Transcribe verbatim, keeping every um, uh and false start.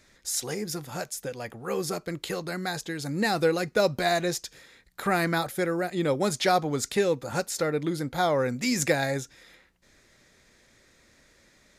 slaves of Hutts that like rose up and killed their masters, and now they're like the baddest crime outfit around. You know, once Jabba was killed, the Hutts started losing power, and these guys...